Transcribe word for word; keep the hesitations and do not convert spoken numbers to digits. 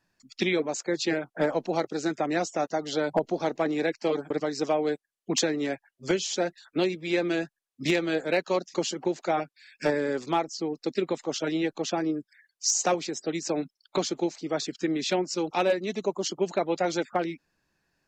W trio baskecie o Puchar Prezydenta Miasta, a także o Puchar Pani Rektor rywalizowały uczelnie wyższe. No i bijemy, bijemy rekord. Koszykówka w marcu to tylko w Koszalinie. Koszalin stał się stolicą koszykówki właśnie w tym miesiącu, ale nie tylko koszykówka, bo także w hali